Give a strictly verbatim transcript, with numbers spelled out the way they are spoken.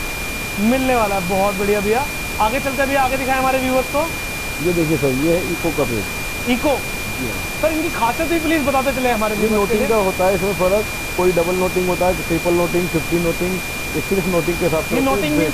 मिलने वाला है। बहुत बढ़िया भैया, आगे चलते भैया, आगे दिखाएं हमारे व्यूअर्स को। ये देखिए सर, ये है इको का पेड़। इको सर, इनकी खासियत भी प्लीज बताते चले हमारे व्यूअर्स। नोटिंग का होता है इसमें फर्क, कोई डबल नोटिंग होता है, triple noting, fifty noting, six noting के हिसाब से।